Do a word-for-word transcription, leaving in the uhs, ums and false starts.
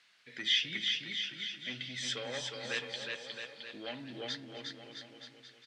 the sheep, and he saw that one was